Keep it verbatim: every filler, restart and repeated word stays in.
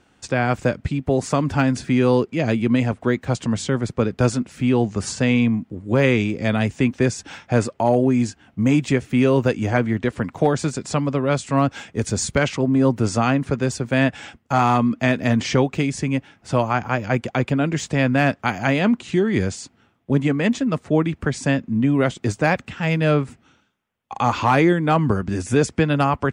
staff that people sometimes feel, yeah, you may have great customer service, but it doesn't feel the same way. And I think this has always made you feel that you have your different courses at some of the restaurants. It's a special meal designed for this event, um, and, and showcasing it. So I, I, I can understand that. I, I am curious, when you mentioned the forty percent new restaurants, is that kind of a higher number? Has this been an opportunity